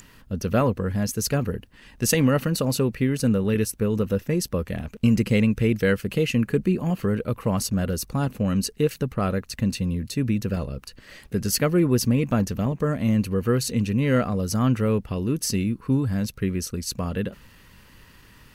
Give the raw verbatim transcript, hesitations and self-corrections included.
a developer has discovered. The same reference also appears in the latest build of the Facebook app, indicating paid verification could be offered across Meta's platforms if the product continued to be developed. The discovery was made by developer and reverse engineer Alessandro Paluzzi, who has previously spotted